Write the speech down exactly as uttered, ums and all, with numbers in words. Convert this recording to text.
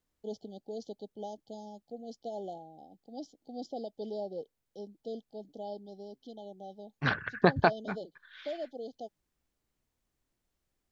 Pero es que me acuesto, qué placa, ¿cómo está la, cómo es, cómo está la pelea de Entel contra A M D? ¿Quién ha ganado? Supongo que A M D. Todo por esta